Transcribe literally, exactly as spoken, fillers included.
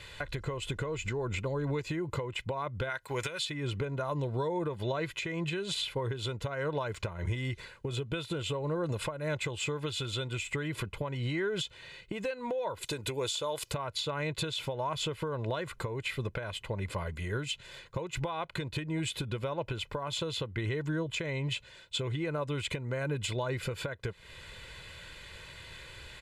Back to Coast to Coast, George Noory with you. Coach Bob back with us. He has been down the road of life changes for his entire lifetime. He was a business owner in the financial services industry for twenty years. He then morphed into a self-taught scientist, philosopher, and life coach for the past twenty-five years. Coach Bob continues to develop his process of behavioral change so he and others can manage life effectively.